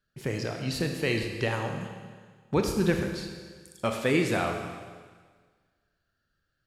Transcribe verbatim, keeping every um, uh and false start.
Phase out. You said phase down. What's the difference? A phase out